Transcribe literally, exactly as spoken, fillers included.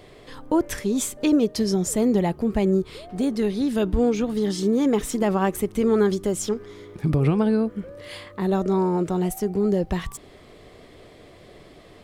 autrice et metteuse en scène de la compagnie des Deux Rives. Bonjour Virginie, merci d'avoir accepté mon invitation. Bonjour Margot. Alors dans, dans la seconde partie,